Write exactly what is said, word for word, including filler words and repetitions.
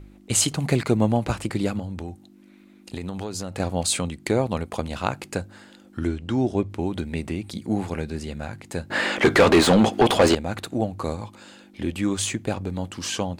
Et citons quelques moments particulièrement beaux. Les nombreuses interventions du chœur dans le premier acte, le doux repos de Médée qui ouvre le deuxième acte, le chœur des ombres au troisième acte, ou encore le duo superbement touchant